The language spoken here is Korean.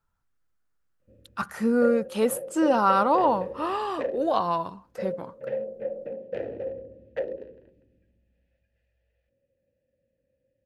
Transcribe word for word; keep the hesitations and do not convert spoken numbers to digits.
아, 그 게스트 알아? 우와, 대박.